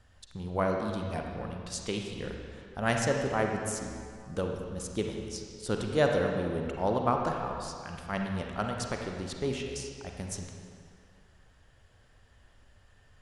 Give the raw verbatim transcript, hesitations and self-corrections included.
asked me while eating that morning to stay here, and I said that I would see, though with misgivings. So together we went all about the house, and finding it unexpectedly spacious, I consented.